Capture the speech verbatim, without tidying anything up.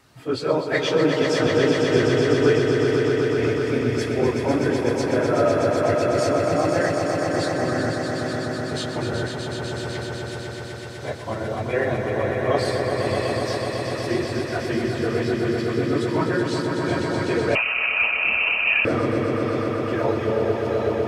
Fussell actually gets some things to do in these four corners that's got uh, R T something on there. This corner, this corner, that corner on there, and the one across. And after you do everything in those corners, and then we'll get it back.